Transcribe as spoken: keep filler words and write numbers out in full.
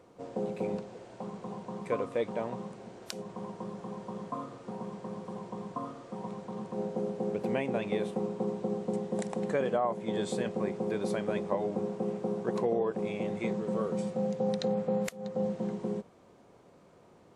You can cut effect on. But the main thing is, to cut it off, you just simply do the same thing, hold, record, and hit reverse.